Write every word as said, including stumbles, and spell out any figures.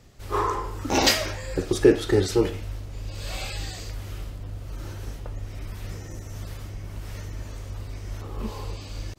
Отпускай, пускай расслабляй.